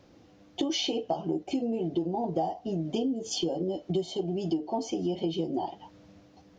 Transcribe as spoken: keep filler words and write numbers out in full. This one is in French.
Touché par le cumul de mandats, il démissionne de celui de conseiller régional.